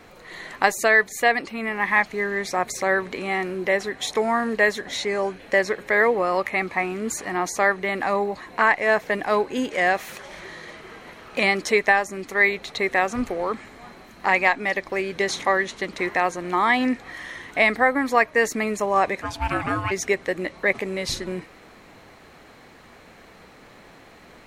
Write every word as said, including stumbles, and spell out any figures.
I served seventeen and a half years. I've served in Desert Storm, Desert Shield, Desert Farewell campaigns, and I served in O I F and O E F in two thousand three to two thousand four. I got medically discharged in two thousand nine, and programs like this means a lot because we don't always get the recognition